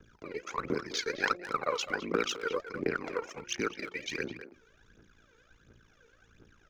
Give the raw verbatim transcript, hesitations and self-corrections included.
un uniforme dissenyat per als membres que no tenien una funció dirigent.